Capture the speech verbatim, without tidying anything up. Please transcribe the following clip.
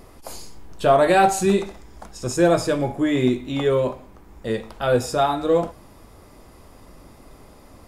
Ciao ragazzi, stasera siamo qui io e Alessandro